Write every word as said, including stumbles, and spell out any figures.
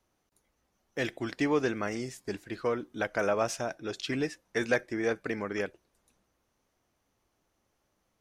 El cultivo del maíz, del frijol, la calabaza, los chiles, es la actividad primordial.